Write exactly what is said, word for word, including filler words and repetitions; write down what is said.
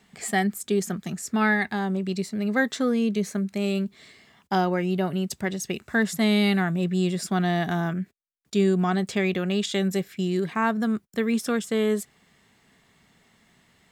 sense, do something smart. Uh, maybe do something virtually, do something uh, where you don't need to participate in person, or maybe you just want to um, do monetary donations if you have the, the resources.